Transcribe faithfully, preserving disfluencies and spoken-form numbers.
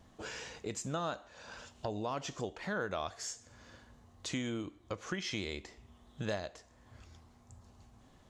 It's not a logical paradox to appreciate that